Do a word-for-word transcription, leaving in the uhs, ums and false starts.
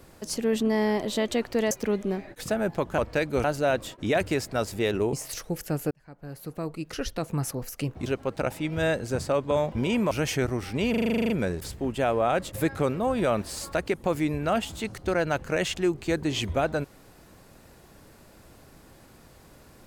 Różne rzeczy, które są trudne. Chcemy pokazać, jak jest nas wielu. Mistrz chówca Z H P Suwałki Krzysztof Masłowski. I że potrafimy ze sobą, mimo że się różnimy, współdziałać, wykonując takie powinności, które nakreślił kiedyś Baden.